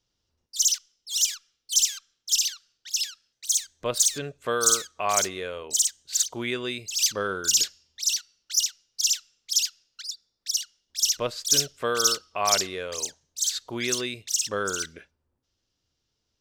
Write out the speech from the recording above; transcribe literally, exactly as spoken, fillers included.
Bustin' Fur Audio, Squealy Bird. Bustin' Fur Audio, Squealy Bird.